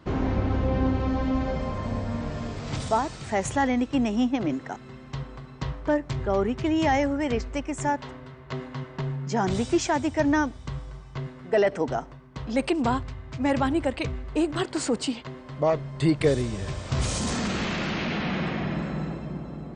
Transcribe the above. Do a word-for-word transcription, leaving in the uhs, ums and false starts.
बात फैसला लेने की नहीं है मेनका, पर गौरी के लिए आए हुए रिश्ते के साथ जानवी की शादी करना गलत होगा। लेकिन माँ, मेहरबानी करके एक बार तो सोचिए। बात ठीक कह रही है।